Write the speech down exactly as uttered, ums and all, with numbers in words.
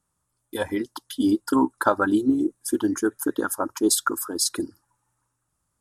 Er hält Pietro Cavallini für den Schöpfer der Francesco-Fresken.